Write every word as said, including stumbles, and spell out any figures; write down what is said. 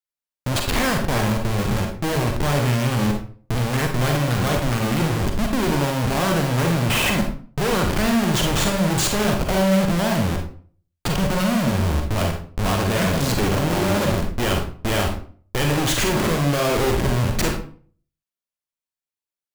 It was terrifying for me at four or five a m with a Rick riding the bike in the wheels, with people who were on guard and ready to shoot. There were families where someone would stay up all night long to keep an eye on them. Right. A lot of that to stay up all night. Yeah, yeah. And it was true from, uh, from